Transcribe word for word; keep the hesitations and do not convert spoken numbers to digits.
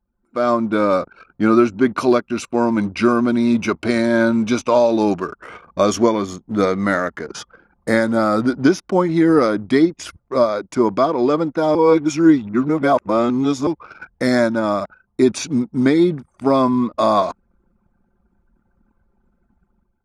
found, uh, you know, there's big collectors for them in Germany, Japan, just all over, as well as the Americas. And uh, th this point here uh, dates uh, to about eleven thousand, and uh, it's made from uh,